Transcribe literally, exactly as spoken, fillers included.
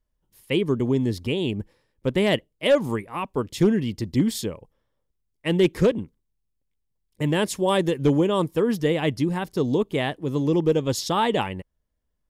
favored to win this game, but they had every opportunity to do so, and they couldn't. And that's why the, the win on Thursday, I do have to look at with a little bit of a side eye now.